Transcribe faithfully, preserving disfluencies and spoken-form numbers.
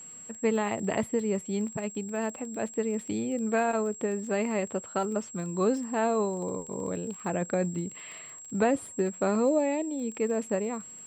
في الع... ده آسر ياسين، فأكيد بقى هتحب آسر ياسين بقى، وازاي هتتخلص من جوزها و... والحركات دي. بس فهو يعني كده سريع.